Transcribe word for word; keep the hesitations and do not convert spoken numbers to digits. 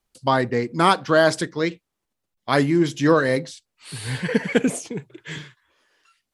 by date, not drastically. I used your eggs.